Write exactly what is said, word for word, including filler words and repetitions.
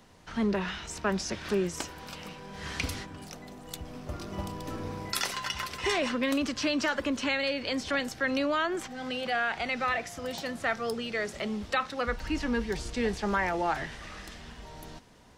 Linda, sponge stick, please. Okay, we're gonna need to change out the contaminated instruments for new ones. We'll need uh, antibiotic solution, several liters. And Doctor Weber, please remove your students from my O R.